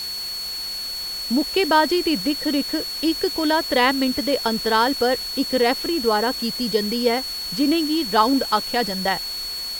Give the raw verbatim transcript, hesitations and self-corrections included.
मुक्केबाजी दी दिक्ख रिक्ख इक कोला त्रै मिंट दे अंतराल पर इक रेफरी द्वारा कीती जंदी ऐ जि'नें गी 'राउंड' आखेआ जंदा ऐ।